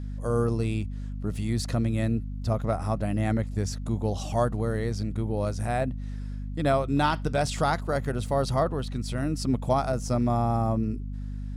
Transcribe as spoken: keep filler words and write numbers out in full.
early reviews coming in talk about how dynamic this Google hardware is, and Google has had, you know, not the best track record as far as hardware is concerned. Some uh, some um,